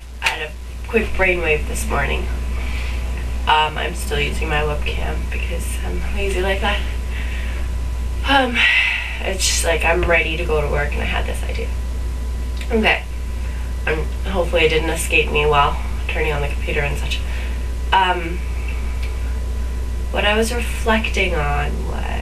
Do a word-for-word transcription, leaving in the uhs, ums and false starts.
I had a quick brainwave this morning. Um, I'm still using my webcam because I'm lazy like that. Um, it's just like I'm ready to go to work and I had this idea. Okay. Um, hopefully it didn't escape me while turning on the computer and such. Um, what I was reflecting on was